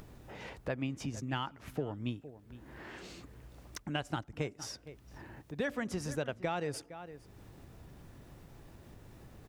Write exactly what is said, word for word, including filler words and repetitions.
That means he's not for me. And that's not the case. The difference is, is that if God is